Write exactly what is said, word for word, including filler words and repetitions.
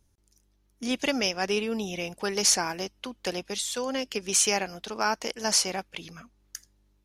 Gli premeva di riunire in quelle sale tutte le persone che vi si erano trovate la sera prima.